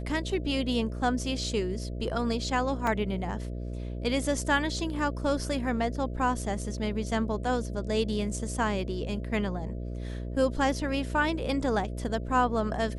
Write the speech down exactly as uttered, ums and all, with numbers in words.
Country beauty in clumsiest shoes, be only shallow-hearted enough. It is astonishing how closely her mental processes may resemble those of a lady in society in crinoline, who applies her refined intellect to the problem of